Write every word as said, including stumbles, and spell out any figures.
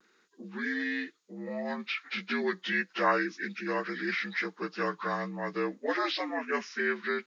We want to do a deep dive into your relationship with your grandmother. What are some of your favorite